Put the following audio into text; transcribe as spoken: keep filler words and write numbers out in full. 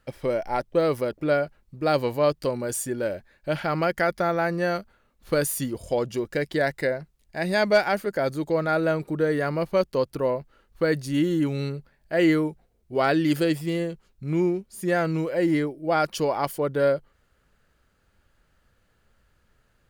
ƒe akpe eve kple blaeve-vɔ-etɔ̃ me si le xexea me katã la nye ƒe si xɔ dzo kekeake. Ehiã be Afrika dukɔwo nalé ŋku ɖe yame ƒe tɔtrɔ ƒe dziyiyi ŋu eye wòali vevie nu sia nu eye woatsɔ afɔ ɖe